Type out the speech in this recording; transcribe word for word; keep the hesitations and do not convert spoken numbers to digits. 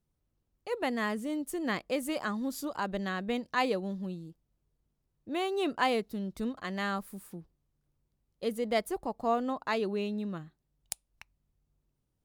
Ebɛnadze nti na edze ahosu abenabɛn ayɛ wo ho yi? M'enyim ayɛ tuntum anaa fufuw? Edze dɛte kɔkɔɔ no ayɛ w'enyim a?